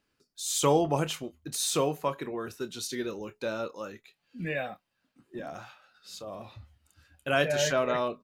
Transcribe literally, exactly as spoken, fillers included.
so much. It's so fucking worth it just to get it looked at. Like, yeah, yeah. So, and I had yeah, to I shout agree. out